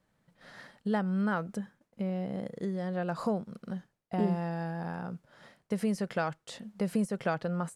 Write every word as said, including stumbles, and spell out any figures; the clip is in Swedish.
lämnad eh, i en relation. Mm. Eh, det finns såklart, det finns såklart en massa